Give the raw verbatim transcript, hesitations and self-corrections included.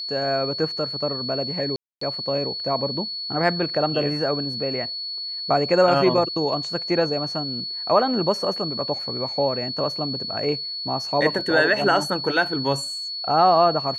آه، بتفطر فطار بلدي حلو فيها فطاير وبتاع. برضو انا بحب الكلام ده، لذيذ قوي بالنسبه لي يعني. بعد كده بقى في اه برضو انشطه كتيره، زي مثلا اولا الباص اصلا بيبقى تحفه، بيبقى حوار يعني. انت اصلا بتبقى ايه مع اصحابك انت بتبقى وتقعدوا الرحله تغنوا. اصلا كلها في الباص. اه اه ده حرفيا